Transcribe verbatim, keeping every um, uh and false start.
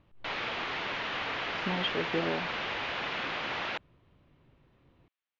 Знаешь, что сделаю?